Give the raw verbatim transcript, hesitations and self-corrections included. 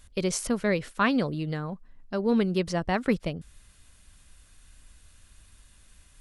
It is so very final, you know. A woman gives up everything.